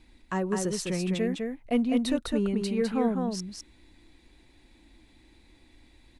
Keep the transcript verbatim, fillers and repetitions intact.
I was, I was a, stranger, a stranger, and you and took, you took me into, into your homes. homes.